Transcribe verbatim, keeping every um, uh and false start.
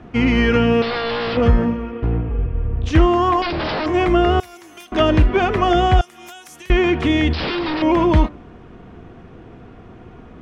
جان من قلب من نزدیکی تو